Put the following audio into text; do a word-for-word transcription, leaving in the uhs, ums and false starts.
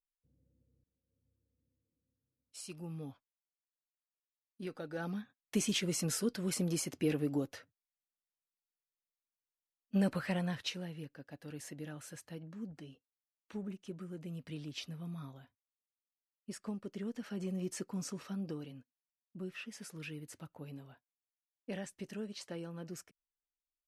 Сигумо. Йокогама, тысяча восемьсот восемьдесят первый год. На похоронах человека, который собирался стать Буддой, публике было до неприличного мало. Из компатриотов один вице-консул Фандорин, бывший сослуживец покойного. Эраст Петрович стоял над узкой